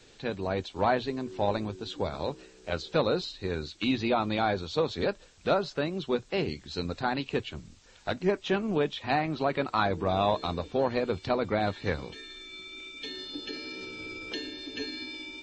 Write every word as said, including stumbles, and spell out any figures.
headlights rising and falling with the swell, as Phyllis, his easy-on-the-eyes associate, does things with eggs in the tiny kitchen, a kitchen which hangs like an eyebrow on the forehead of Telegraph Hill.